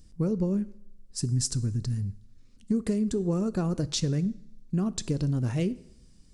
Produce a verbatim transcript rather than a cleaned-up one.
"Well, boy," said Mister Witherdale, "you came to work out that shilling, not to get another hay."